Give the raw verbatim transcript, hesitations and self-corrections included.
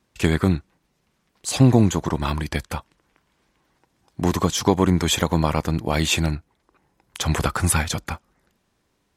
계획은 성공적으로 마무리됐다. 모두가 죽어버린 도시라고 말하던 와이시는 전보다 근사해졌다.